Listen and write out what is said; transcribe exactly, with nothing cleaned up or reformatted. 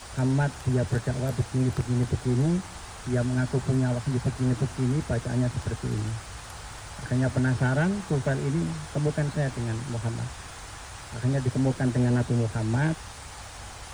Muhammad dia berdakwah begini begini begini, dia mengaku punya wahyu begini begini, bacaannya seperti ini. Akhirnya penasaran, Tufail ini temukan saya dengan Muhammad. Akhirnya ditemukan dengan Nabi Muhammad.